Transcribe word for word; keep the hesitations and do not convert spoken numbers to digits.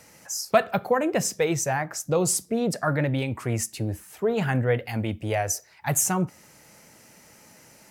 But according to SpaceX, those speeds are going to be increased to three hundred megabits per second at some point.